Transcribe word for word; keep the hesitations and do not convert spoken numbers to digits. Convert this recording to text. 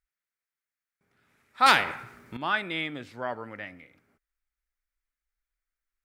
Hi, my name is Robert Mudengi.